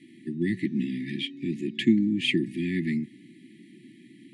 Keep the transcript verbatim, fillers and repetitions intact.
recognize the two surviving